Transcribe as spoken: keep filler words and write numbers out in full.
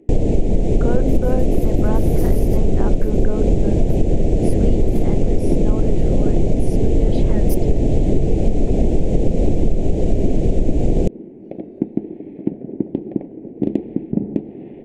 Gothenburg, Nebraska is named after Gothenburg, Sweden, and is noted for its Swedish heritage.